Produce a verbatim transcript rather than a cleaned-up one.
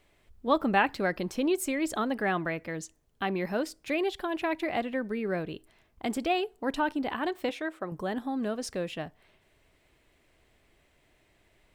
Welcome back to our continued series on the Groundbreakers. I'm your host, drainage contractor editor Bree Rohde, and today we're talking to Adam Fisher from Glenholm, Nova Scotia.